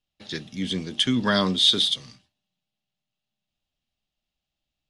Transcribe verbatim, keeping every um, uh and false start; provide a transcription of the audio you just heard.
using the two-round system.